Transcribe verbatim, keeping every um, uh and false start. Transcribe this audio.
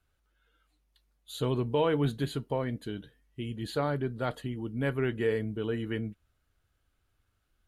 So the boy was disappointed. He decided that he would never again believe in